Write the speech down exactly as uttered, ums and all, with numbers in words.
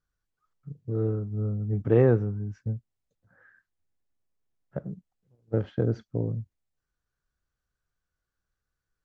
de, de- de empresas, e assim. Deve ser esse problema.